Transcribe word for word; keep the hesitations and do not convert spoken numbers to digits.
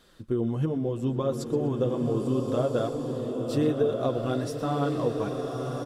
په یو مهمه موضوع بحث کوو. دغه موضوع دا ده چې د افغانستان او